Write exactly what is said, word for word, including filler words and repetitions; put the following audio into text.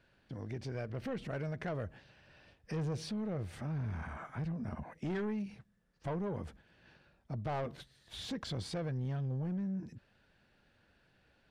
So we'll get to that. But first, right on the cover is a sort of, uh, I don't know, eerie photo of about six or seven young women